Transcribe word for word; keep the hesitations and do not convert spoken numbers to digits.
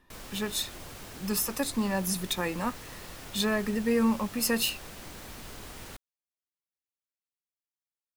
Rzecz dostatecznie nadzwyczajna, że gdyby ją opisać